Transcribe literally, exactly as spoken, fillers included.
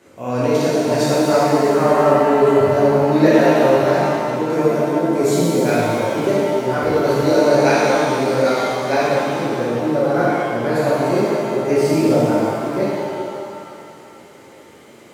Oh, ini जब national flag में देखा होगा आपने, जो होता है वो नीले टाइप का होता है, वो क्या होता है, वो केसिंग निकाल होता है। ठीक है, यहाँ पे जो बस दिया हुआ है गाय का, गाय का बिल्कुल लगाना, भैंस का मुझे केसिंग करना। ठीक है।